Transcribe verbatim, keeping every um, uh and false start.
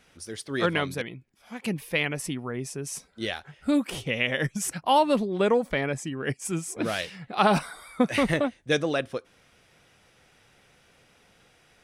There's three or of gnomes, them. I mean. Fucking fantasy races. Yeah. Who cares? All the little fantasy races. Right. Uh, They're the Leadfoot.